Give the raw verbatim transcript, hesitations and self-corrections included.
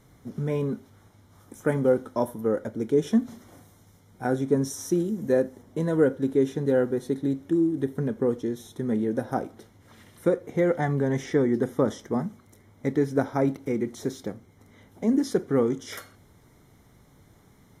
main framework of our application. As you can see that in our application there are basically two different approaches to measure the height. For here I'm going to show you the first one. It is the height aided system. In this approach,